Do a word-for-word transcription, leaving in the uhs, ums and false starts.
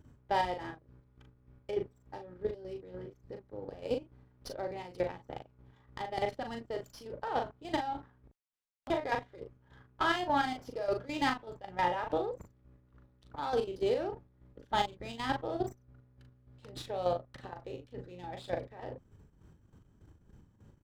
but um, it's a really, really simple way to organize your essay. And then if someone says to you, oh, you know, paragraph fruits, I want it to go green apples and red apples, all you do is find your green apples, control copy, because we know our shortcuts,